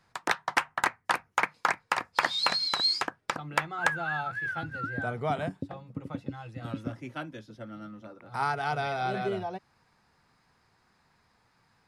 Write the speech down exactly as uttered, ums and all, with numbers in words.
Semblem els de Gigantes, ja. Tal qual, eh? Som professionals, ja. Els de Gigantes s'assemblen a nosaltres. Ara, ara, ara, ara.